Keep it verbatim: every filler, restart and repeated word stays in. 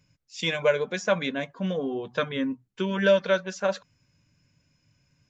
Sin embargo, pues también hay como, también tú la otra vez me estabas